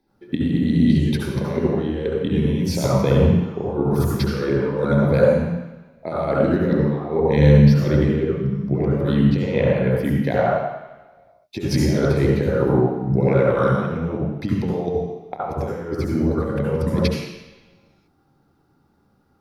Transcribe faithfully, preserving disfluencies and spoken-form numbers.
each where you, you need something or a refrigerator or an oven, uh, you're going to go and try to get whatever you can. If you've got kids you got to take care of or whatever, you know, people out there through work, I know it's much